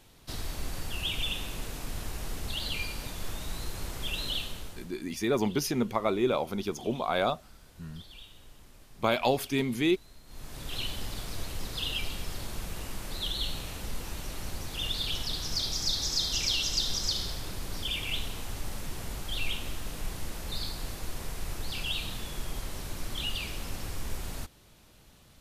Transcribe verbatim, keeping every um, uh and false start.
Ich sehe da so ein bisschen eine Parallele, auch wenn ich jetzt rumeier. Hm. Bei Auf dem Weg.